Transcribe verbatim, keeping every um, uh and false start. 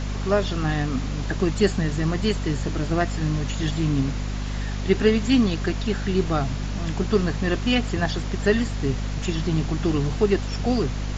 отлаженное такое тесное взаимодействие с образовательными учреждениями. При проведении каких-либо культурных мероприятий наши специалисты учреждений культуры выходят в школы